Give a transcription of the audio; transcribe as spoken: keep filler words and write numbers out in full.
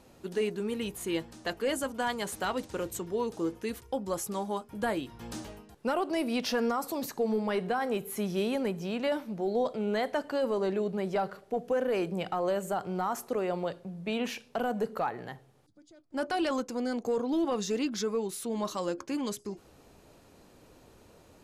людей до міліції. Таке завдання ставить перед собою колектив обласного ДАІ. Народне віче на Сумському Майдані цієї неділі було не таке велелюдне, як попередні, але за настроями більш радикальне. Наталя Литвиненко-Орлова вже рік живе у Сумах, але активно спілкується